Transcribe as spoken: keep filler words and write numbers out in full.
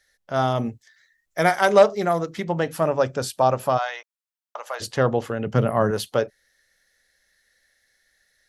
Um, and I, I love, you know, that people make fun of like the Spotify. Spotify is terrible for independent artists, but